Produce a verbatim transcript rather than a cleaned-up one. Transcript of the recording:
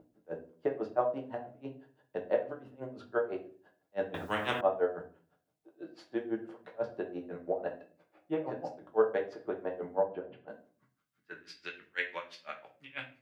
The kid was healthy and happy, and everything was great. And the grandmother sued for custody and won it. Yeah. Because the court basically made a moral judgment. Said this is a great lifestyle. Yeah.